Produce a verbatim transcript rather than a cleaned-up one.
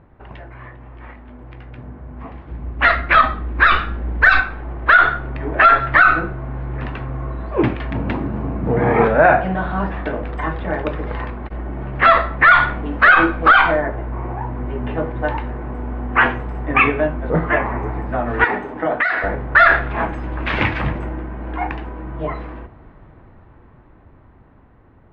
In the hospital after I was attacked. He said he'd take care of it. He killed Fletcher. In the event Mister Fletcher was exonerated of drugs, right? Yes.